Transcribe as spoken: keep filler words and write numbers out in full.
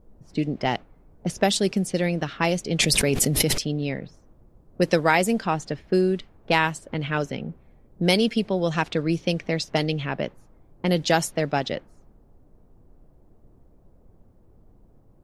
student debt, especially considering the highest interest rates in fifteen years. With the rising cost of food, gas, and housing, many people will have to rethink their spending habits and adjust their budgets.